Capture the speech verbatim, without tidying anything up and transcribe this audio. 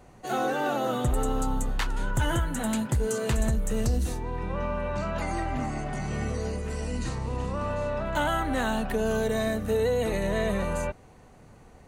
Oh, I'm not good at this. I'm not good at this.